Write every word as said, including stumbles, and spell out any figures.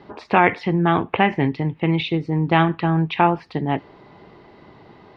Starts in Mount Pleasant and finishes in downtown Charleston at